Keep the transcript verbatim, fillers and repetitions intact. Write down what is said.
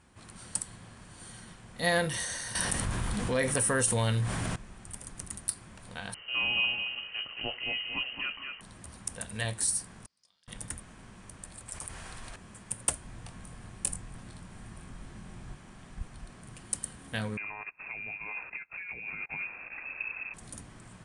And like the first one, ah. next. Now we